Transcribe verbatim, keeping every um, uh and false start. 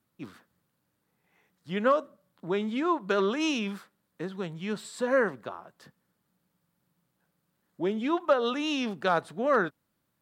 You know, when you believe is when you serve God. When you believe God's word,